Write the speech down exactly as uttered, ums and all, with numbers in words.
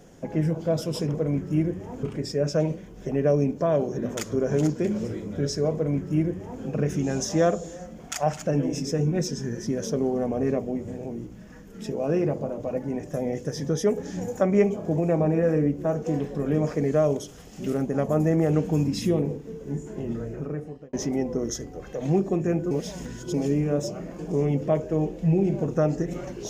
Aquellos casos en permitir que se hayan generado impagos de las facturas de U T E, entonces se va a permitir refinanciar hasta en dieciséis meses, es decir, hacerlo de una manera muy, muy llevadera para, para quienes están en esta situación, también como una manera de evitar que los problemas generados durante la pandemia no condicionen el, el refortalecimiento del sector. Estamos muy contentos, son medidas con un impacto muy importante.